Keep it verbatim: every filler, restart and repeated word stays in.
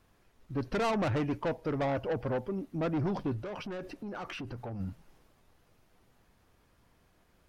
De traumahelikopter waard oproppen, mar dy hoegde dochs net yn aksje te kommen.